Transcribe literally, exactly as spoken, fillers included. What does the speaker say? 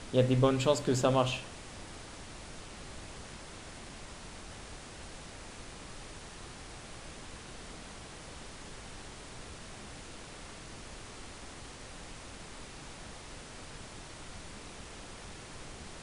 il y a des bonnes chances que ça marche.